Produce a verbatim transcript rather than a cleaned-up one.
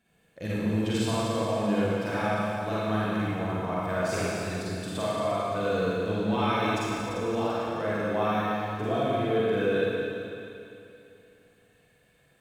And we just talked about wanting to, to have like-minded people on the podcast yeah. and to, to talk about the the why, the why, right? The why, the why we do it. The